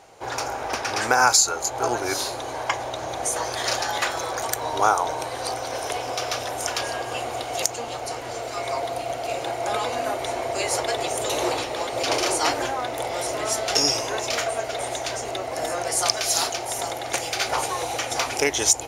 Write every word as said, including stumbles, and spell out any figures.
massive building. Wow. Mm. They just